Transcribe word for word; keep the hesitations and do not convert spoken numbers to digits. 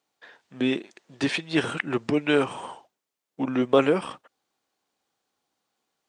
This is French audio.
Mais définir le bonheur ou le malheur,